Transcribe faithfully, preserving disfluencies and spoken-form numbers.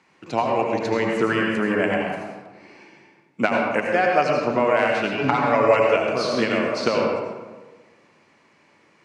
toggle between three and three and a half. Now, if that doesn't promote action, I don't know what does, you know, so